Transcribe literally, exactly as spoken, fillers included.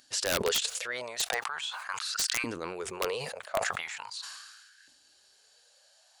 established three newspapers, and sustained them with money and contributions.